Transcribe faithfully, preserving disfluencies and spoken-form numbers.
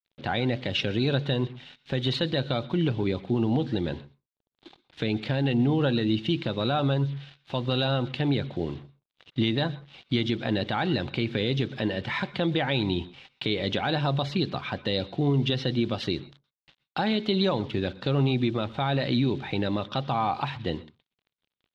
عينك شريرة فجسدك كله يكون مظلما. فإن كان النور الذي فيك ظلاما فالظلام كم يكون؟ لذا يجب أن أتعلم كيف يجب أن أتحكم بعيني كي أجعلها بسيطة حتى يكون جسدي بسيط. آية اليوم تذكرني بما فعل أيوب حينما قطع أحدا